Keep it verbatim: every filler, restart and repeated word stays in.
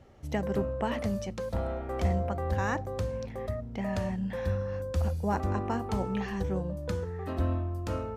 sudah berubah dengan cepat dan pekat dan uh, apa baunya harum.